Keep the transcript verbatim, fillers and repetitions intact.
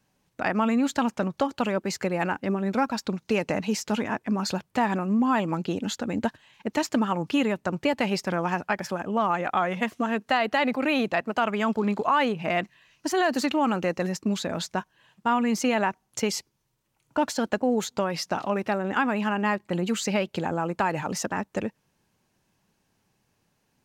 Tai mä olin just aloittanut tohtoriopiskelijana ja mä olin rakastunut tieteen historiaan. Ja mä olin sillä, että tämähän on maailman kiinnostavinta. Että tästä mä haluan kirjoittaa, mutta tieteen historia on vähän aika sellainen laaja aihe. Mä olin, että tämä ei, tämä ei niin kuin riitä, että mä tarvitsen jonkun niin kuin aiheen. Ja se löytyi sitten luonnontieteellisestä museosta. Mä olin siellä siis kaksituhattakuusitoista oli tällainen aivan ihana näyttely. Jussi Heikkilällä oli Taidehallissa näyttely.